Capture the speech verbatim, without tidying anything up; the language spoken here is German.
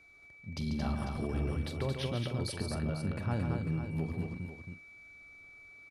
Die nach Polen und Deutschland ausgewanderten Kalmucken wurden